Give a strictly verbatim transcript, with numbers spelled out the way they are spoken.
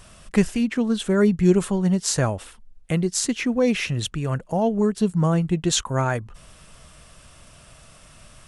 The cathedral is very beautiful in itself, and its situation is beyond all words of mine to describe.